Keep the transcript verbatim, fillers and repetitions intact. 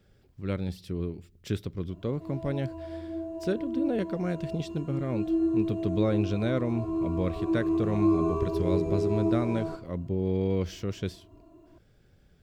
популярністю в чисто продуктових компаніях. Це людина, яка має технічний бекграунд. Ну, тобто була інженером, або архітектором, або працювала з базами даних, або що щось